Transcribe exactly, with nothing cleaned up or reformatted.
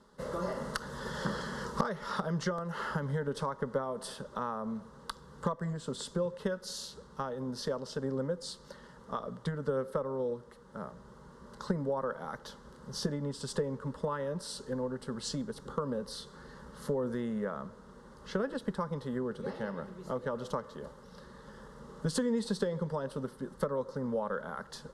Go ahead. Hi, I'm John. I'm here to talk about um, proper use of spill kits uh, in the Seattle city limits. Uh, due to the federal uh, Clean Water Act, the city needs to stay in compliance in order to receive its permits for the, uh, should I just be talking to you or to the camera? Okay, I'll just talk to you. The city needs to stay in compliance with the Federal Clean Water Act.